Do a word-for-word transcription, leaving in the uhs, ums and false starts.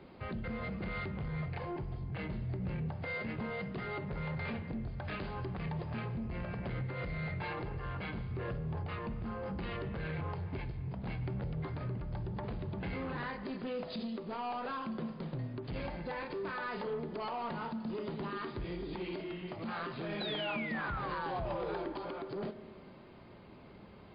Water, get that fire water, till I believe myself.